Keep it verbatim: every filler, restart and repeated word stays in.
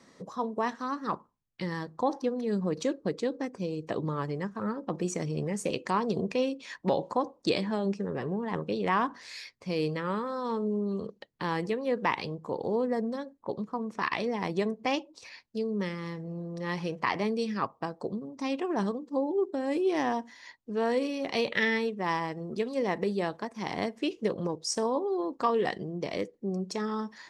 cũng không quá khó học à, code giống như hồi trước hồi trước á, thì tự mò thì nó khó, còn bây giờ thì nó sẽ có những cái bộ code dễ hơn khi mà bạn muốn làm một cái gì đó. Thì nó à, giống như bạn của Linh á, cũng không phải là dân tech nhưng mà à, hiện tại đang đi học và cũng thấy rất là hứng thú với à, với a i, và giống như là bây giờ có thể viết được một số câu lệnh để cho